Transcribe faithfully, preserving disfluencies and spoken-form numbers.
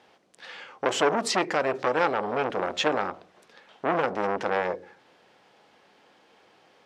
O soluție care părea la momentul acela una dintre